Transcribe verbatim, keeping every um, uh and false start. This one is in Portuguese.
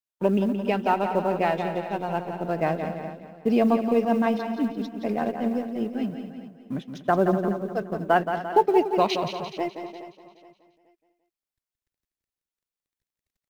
Para mim, que andava com a bagagem, deixar de andar com a bagagem, seria uma coisa mais simples, se calhar até me ia sair bem. Mas precisava de um professor para me dar, só para ver se gosta.